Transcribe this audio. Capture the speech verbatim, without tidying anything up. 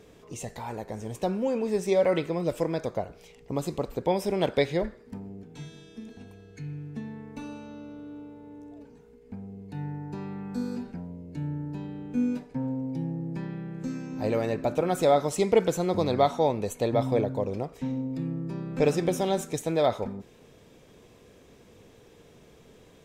y se acaba la canción. Está muy muy sencilla. Ahora brinquemos la forma de tocar. Lo más importante, podemos hacer un arpegio. Ahí lo ven, el patrón hacia abajo, siempre empezando con el bajo donde está el bajo del acorde, ¿no? Pero siempre son las que están debajo.